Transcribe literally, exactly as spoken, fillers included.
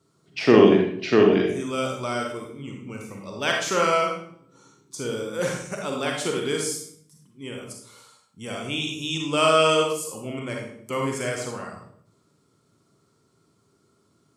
Truly, truly. He left, like, you went from Elektra to Elektra to this, you know. Yeah, he, he loves a woman that can throw his ass around.